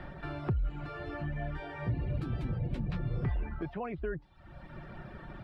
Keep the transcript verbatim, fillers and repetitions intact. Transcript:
The twenty thirteen